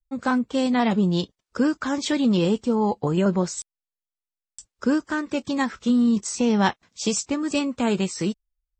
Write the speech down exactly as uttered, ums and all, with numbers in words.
関係並びに空間処理に影響を及ぼす。空間的な不均一性はシステム全体で推